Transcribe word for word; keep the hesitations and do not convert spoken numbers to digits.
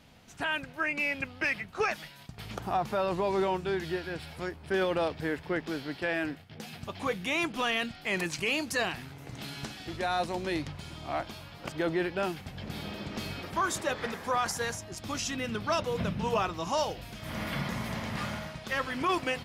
It's time to bring in the big equipment. All right, fellas, what we're gonna do to get this filled up here as quickly as we can. A quick game plan, and it's game time. Keep your eyes on me. All right, let's go get it done. The first step in the process is pushing in the rubble that blew out of the hole. Every movement